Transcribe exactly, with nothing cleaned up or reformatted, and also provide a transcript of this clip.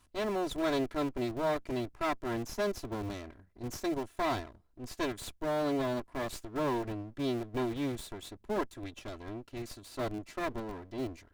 Animals went in company walk in a proper and sensible manner, in single file, instead of sprawling all across the road and being of no use or support to each other in case of sudden trouble or danger.